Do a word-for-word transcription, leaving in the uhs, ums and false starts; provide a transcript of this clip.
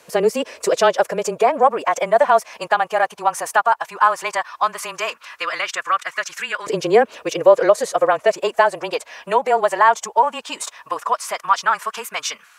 Sanusi to a charge of committing gang robbery at another house in Taman Kiara, Titiwangsa, Setapak a few hours later on the same day. They were alleged to have robbed a thirty-three-year-old engineer, which involved losses of around thirty-eight thousand ringgit. No bail was allowed to all the accused. Both courts set March ninth for case mention.